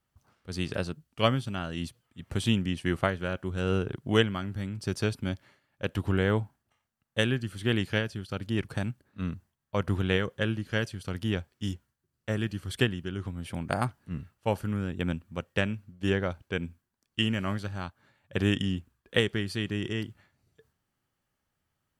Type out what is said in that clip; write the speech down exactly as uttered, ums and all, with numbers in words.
Præcis, altså drømmescenariet i, i, på sin vis ville jo faktisk være, at du havde uendelig mange penge til at teste med, at du kunne lave alle de forskellige kreative strategier, du kan, mm. og du kan lave alle de kreative strategier i alle de forskellige billedkombinationer, der er, mm. for at finde ud af, jamen, hvordan virker den ene annonce her? Er det i A, B, C, D, E?